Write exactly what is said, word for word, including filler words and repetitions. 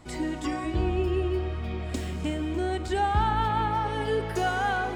to dream in the dark of